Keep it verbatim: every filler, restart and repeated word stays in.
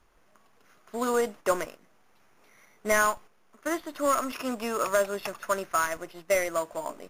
fluid domain. Now, for this tutorial, I'm just going to do a resolution of twenty-five, which is very low quality.